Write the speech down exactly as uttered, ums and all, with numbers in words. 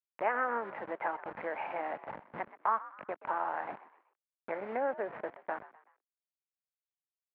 down to the top of your head and occupy your nervous system.